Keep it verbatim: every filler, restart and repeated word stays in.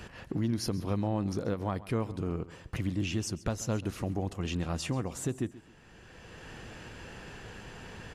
Oui, nous sommes vraiment, nous avons à cœur de privilégier ce passage de flambeau entre les générations. Alors cet été,